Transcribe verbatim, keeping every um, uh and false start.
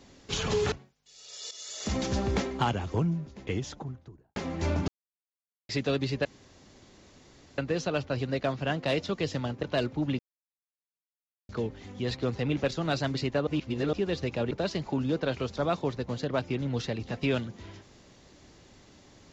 Aragón es cultura. El éxito de visitantes a la estación de Canfranc ha hecho que se mantenga el público. Y es que once mil personas han visitado D I F del Ocio desde que abrió en julio tras los trabajos de conservación y musealización.